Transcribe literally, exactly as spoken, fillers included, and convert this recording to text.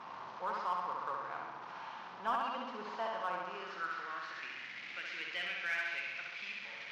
or software program, not even to a set of ideas or philosophy, but to a demographic of people